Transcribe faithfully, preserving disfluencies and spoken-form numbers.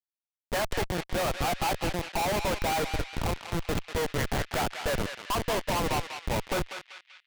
That's what we've done. I, I believe all of our guys that come through this program have gotten better. I'm going to follow up.